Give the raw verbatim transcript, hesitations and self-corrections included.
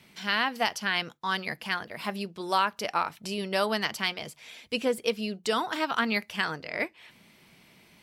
have that time on your calendar? Have you blocked it off? Do you know when that time is? Because if you don't have on your calendar,